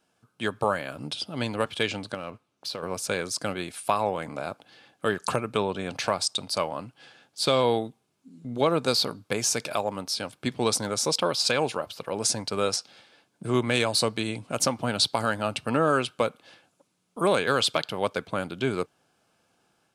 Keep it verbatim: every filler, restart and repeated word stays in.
your brand. I mean, the reputation is going to, sort of, let's say, it's going to be following that, or your credibility and trust and so on. So what are the sort of basic elements, you know, for people listening to this? Let's start with sales reps that are listening to this, who may also be at some point aspiring entrepreneurs, but really irrespective of what they plan to do.